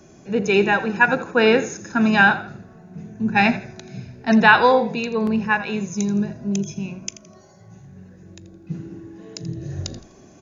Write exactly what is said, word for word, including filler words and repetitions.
the day that we have a quiz coming up, okay? And that will be when we have a Zoom meeting.